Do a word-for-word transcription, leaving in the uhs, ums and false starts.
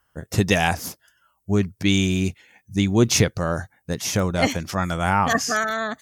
to death would be the wood chipper that showed up in front of the house.